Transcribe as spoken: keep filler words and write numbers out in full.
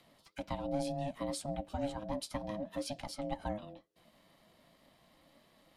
est alors désigné à l'Assemblée provisoire d'Amsterdam ainsi qu'à celle de Hollande.